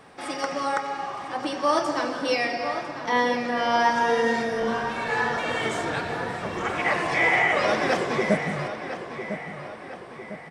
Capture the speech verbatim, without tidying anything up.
Singapore uh, people to come here and uh,